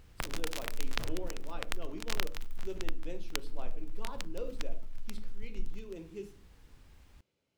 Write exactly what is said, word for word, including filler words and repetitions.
to live like a boring life. No, we want to live an adventurous life, and God knows that. He's created you in His